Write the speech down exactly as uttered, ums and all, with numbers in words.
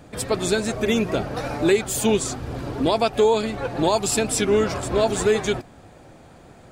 Para duzentos e trinta leitos SUS, nova torre, novos centros cirúrgicos, novos leitos de